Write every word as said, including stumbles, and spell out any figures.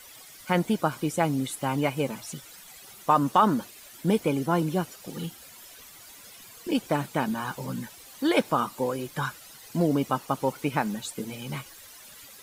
Hän tipahti sängystään ja heräsi. Pam pam, meteli vain jatkui. Mitä tämä on? Lepakoita, muumipappa pohti hämmästyneenä.